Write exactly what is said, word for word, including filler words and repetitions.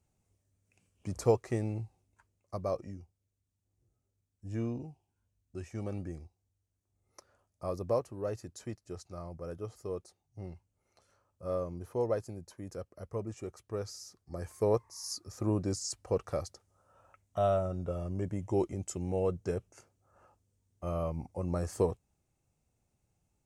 be talking about you. You, the human being. I was about to write a tweet just now, but I just thought, hmm, um, before writing the tweet, I, I probably should express my thoughts through this podcast and uh, maybe go into more depth um, on my thoughts.